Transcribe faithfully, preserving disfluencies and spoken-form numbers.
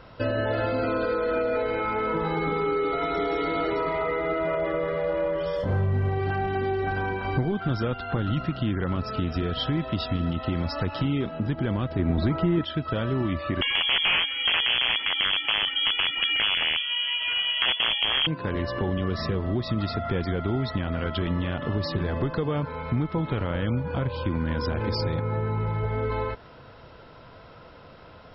Год назад палітыкі і грамадскія дзеячы, пісьменнікі і мастакі, дыпламаты і музыкі чыталі ў эфіры. Калі исполнілася восемьдесят пять гадоў з дня нараджэння Васіля Быкова, мы паўтараем архіўныя запісы.